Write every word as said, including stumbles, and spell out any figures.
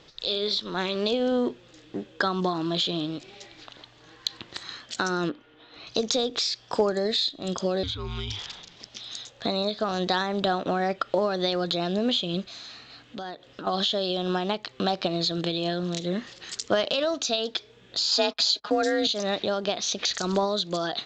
is my new gumball machine. Um, it takes quarters and quarters only. Penny, nickel, and dime don't work, or they will jam the machine. But I'll show you in my ne mechanism video later. But it'll take six quarters, and you'll get six gumballs. But